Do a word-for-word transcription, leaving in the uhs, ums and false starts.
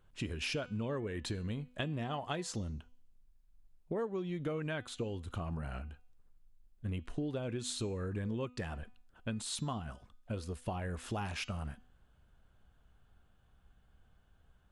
She has shut Norway to me, and now Iceland. Where will you go next, old comrade?" And he pulled out his sword and looked at it, and smiled as the fire flashed on it.